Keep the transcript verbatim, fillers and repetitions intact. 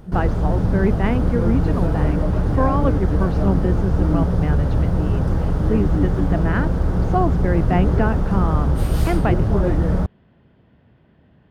By Salisbury Bank, your regional bank, for all of your personal business and wealth management needs. Please visit them at salisbury bank dot com and by the